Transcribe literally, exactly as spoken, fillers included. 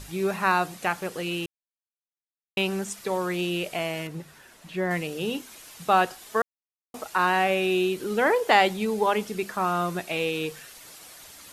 you have definitely story and journey. But first, I learned that you wanted to become a